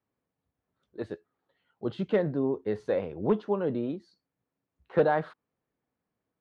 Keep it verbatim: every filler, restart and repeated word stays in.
Listen, what you can do is say, hey, which one of these could I